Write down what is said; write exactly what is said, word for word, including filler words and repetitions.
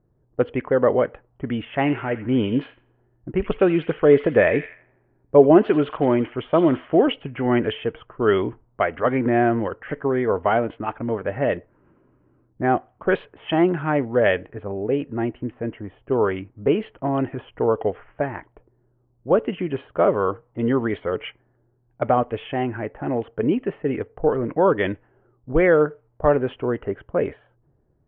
Let's be clear about what to be shanghaied means. And people still use the phrase today, but once it was coined for someone forced to join a ship's crew by drugging them or trickery or violence knocking them over the head. Now, Chris, Shanghai Red is a late nineteenth century story based on historical fact. What did you discover in your research about the Shanghai tunnels beneath the city of Portland, Oregon, where part of the story takes place?